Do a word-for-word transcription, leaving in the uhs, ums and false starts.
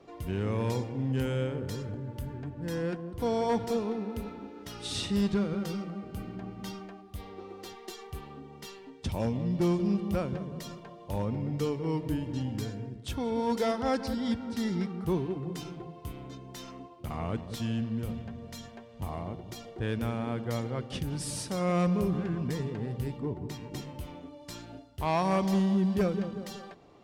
명예의 도시래 정든 땅 언덕 위에 초가집 짓고 낮이면 밭에 나가 길쌈을 메고 밤이면